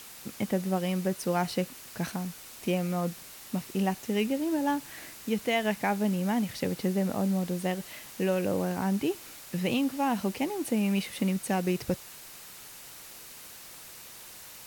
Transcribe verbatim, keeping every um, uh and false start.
את הדברים בצורה שככה תהיה מאוד מפעילת טריגרים, אלא יותר רכה ונעימה. אני חושבת שזה מאוד מאוד עוזר לא לעורר אנטי. ואם כבר אנחנו כן נמצאים עם מישהו שנמצא בהתפתחות,